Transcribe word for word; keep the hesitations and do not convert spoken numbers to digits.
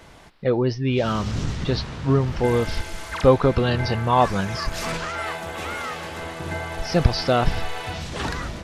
It was the um, just room full of bokoblins and moblins. Simple stuff.